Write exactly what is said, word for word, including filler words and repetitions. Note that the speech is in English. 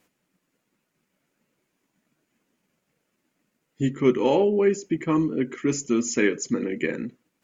He could always become a crystal salesman again.